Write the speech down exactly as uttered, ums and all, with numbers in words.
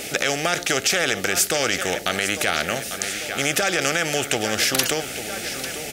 È un marchio celebre, storico, americano. In Italia non è molto conosciuto.